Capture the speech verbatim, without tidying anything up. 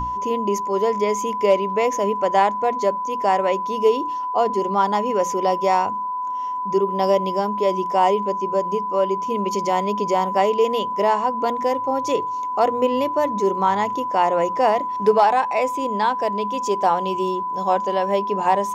Polythene disposal जैसी carry bag सभी पदार्थ पर जब्ती कार्रवाई की गई और जुर्माना भी वसूला गया। दुर्ग नगर निगम के अधिकारी प्रतिबंधित पॉलीथीन बेचे जाने की जानकारी लेने ग्राहक बनकर पहुंचे और मिलने पर जुर्माना की कार्रवाई कर दोबारा ऐसी न करने की चेतावनी दी। गौरतलब है कि भारत